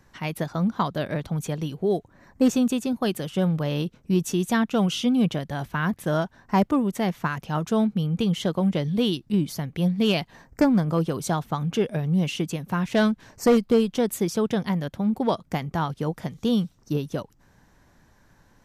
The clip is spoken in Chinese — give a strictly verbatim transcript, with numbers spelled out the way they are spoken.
孩子很好的儿童节礼物。立新基金会则认为，与其加重施虐者的罚则，还不如在法条中明定社工人力、预算编列，更能够有效防治儿虐事件发生。所以对这次修正案的通过感到有肯定，也有